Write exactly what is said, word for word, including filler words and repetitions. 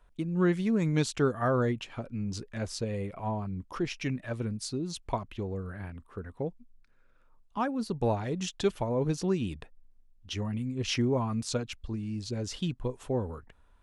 In reviewing Mister R H Hutton's essay on Christian Evidences, Popular and Critical, I was obliged to follow his lead, joining issue on such pleas as he put forward.